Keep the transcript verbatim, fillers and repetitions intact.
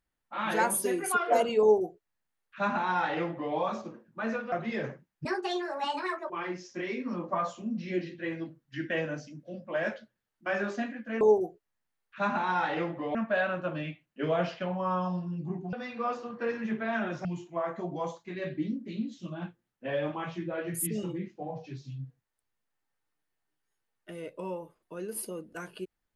Ah, já sei, superior. Haha, eu gosto, mas eu sabia. Não treino, é, não é o que eu mais treino, eu faço um dia de treino de perna assim completo, mas eu sempre treino. Haha, eu gosto de perna também. Eu acho que é uma, um grupo. Eu também gosto do treino de perna, esse muscular que eu gosto, que ele é bem intenso, né? É uma atividade física Sim. bem forte, assim. É, ó, olha só, aqui